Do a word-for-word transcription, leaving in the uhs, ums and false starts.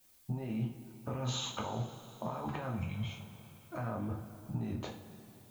ni yr ysgol o amganiaeth am nid.